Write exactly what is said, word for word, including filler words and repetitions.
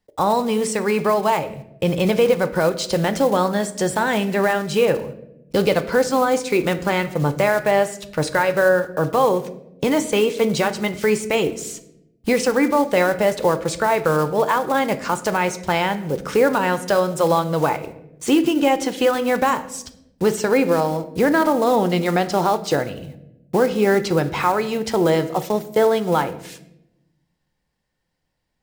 All New Cerebral Way, an innovative approach to mental wellness designed around you. You'll get a personalized treatment plan from a therapist, prescriber, or both in a safe and judgment-free space. Your cerebral therapist or prescriber will outline a customized plan with clear milestones along the way, so you can get to feeling your best. With Cerebral, you're not alone in your mental health journey. We're here to empower you to live a fulfilling life.